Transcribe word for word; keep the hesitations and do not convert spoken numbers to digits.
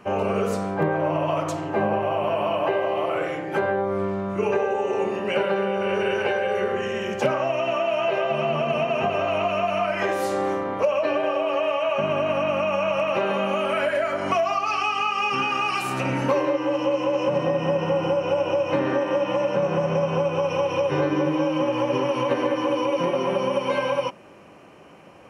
was not mine. Young Mary dies. I must mourn.